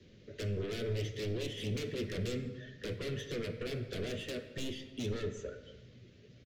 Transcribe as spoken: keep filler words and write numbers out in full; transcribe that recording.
rectangular distribuït simètricament que consta de planta baixa, pis i golfes.